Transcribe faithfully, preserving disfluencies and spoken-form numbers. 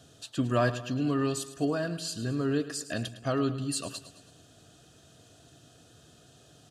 to write numerous poems, limericks, and parodies of